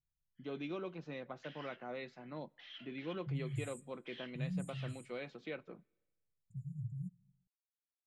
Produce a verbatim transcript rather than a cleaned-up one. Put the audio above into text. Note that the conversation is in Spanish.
Yo digo lo que se me pasa por la cabeza, no, yo digo lo que yo quiero porque también a veces pasa mucho eso, ¿cierto?